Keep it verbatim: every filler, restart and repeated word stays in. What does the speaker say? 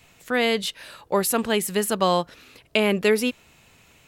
fridge or someplace visible. And there's even